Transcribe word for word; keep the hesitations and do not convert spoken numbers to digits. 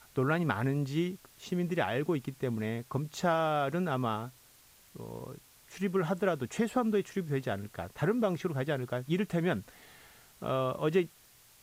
논란이 많은지 시민들이 알고 있기 때문에 검찰은 아마 어, 출입을 하더라도 최소한도의 출입이 되지 않을까, 다른 방식으로 가지 않을까. 이를테면 어, 어제